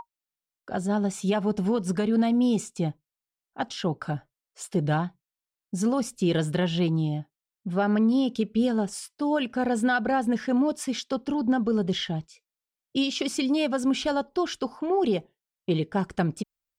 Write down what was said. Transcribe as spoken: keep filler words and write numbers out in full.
Казалось, я вот-вот сгорю на месте. От шока, стыда, злости и раздражения. Во мне кипело столько разнообразных эмоций, что трудно было дышать. И еще сильнее возмущало то, что Хмури, или как там